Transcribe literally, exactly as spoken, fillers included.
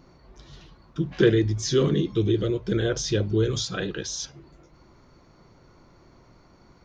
Tutte le edizioni dovevano tenersi a Buenos Aires.